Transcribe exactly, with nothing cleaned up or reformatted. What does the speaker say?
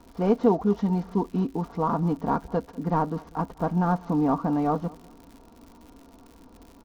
Sljedeće uključeni su i u slavni traktat Gradus ad Parnassum Johana Jozefa